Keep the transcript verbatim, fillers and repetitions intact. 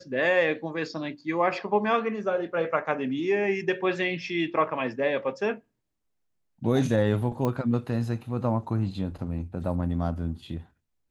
ideia, conversando aqui. Eu acho que eu vou me organizar ali para ir para academia e depois a gente troca mais ideia, pode ser? Boa ideia. Eu vou colocar meu tênis aqui e vou dar uma corridinha também, pra dar uma animada no dia.